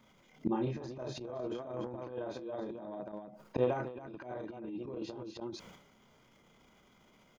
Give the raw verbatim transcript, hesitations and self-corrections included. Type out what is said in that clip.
manifestazioa Euskal Konfederazioak eta baterak elkarrekin egingo izan zen.